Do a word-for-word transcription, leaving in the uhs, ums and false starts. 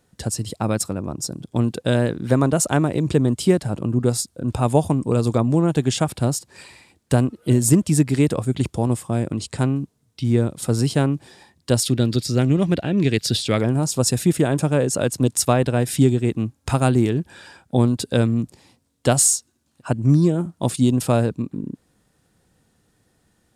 tatsächlich arbeitsrelevant sind. Und äh, wenn man das einmal implementiert hat und du das ein paar Wochen oder sogar Monate geschafft hast, dann äh, sind diese Geräte auch wirklich pornofrei und ich kann dir versichern, dass du dann sozusagen nur noch mit einem Gerät zu strugglen hast, was ja viel, viel einfacher ist als mit zwei, drei, vier Geräten parallel. Und ähm, das hat mir auf jeden Fall